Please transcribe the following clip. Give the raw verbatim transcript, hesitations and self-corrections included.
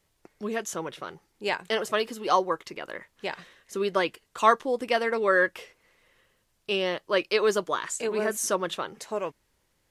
We had so much fun. Yeah. And it was funny because we all worked together. Yeah. So we'd, like, carpool together to work. And, like, it was a blast. It we was had so much fun. Total.